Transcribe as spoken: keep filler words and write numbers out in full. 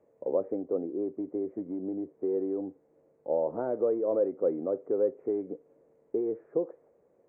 A washingtoni építésügyi minisztérium, a hágai amerikai nagykövetség és sok